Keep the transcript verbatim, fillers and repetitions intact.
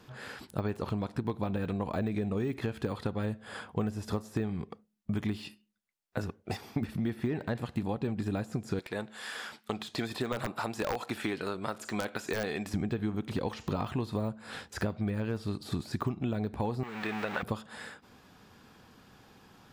Aber jetzt auch in Magdeburg waren da ja dann noch einige neue Kräfte auch dabei und es ist trotzdem wirklich, also mir fehlen einfach die Worte, um diese Leistung zu erklären. Und Timothy Tillmann haben, haben sie auch gefehlt. Also man hat es gemerkt, dass er in diesem Interview wirklich auch sprachlos war. Es gab mehrere so, so sekundenlange Pausen, in denen dann einfach